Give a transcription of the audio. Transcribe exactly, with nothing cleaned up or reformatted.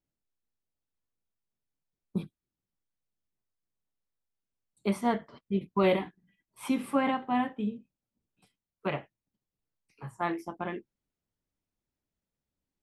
Exacto, si fuera, si fuera para ti, fuera la salsa para el...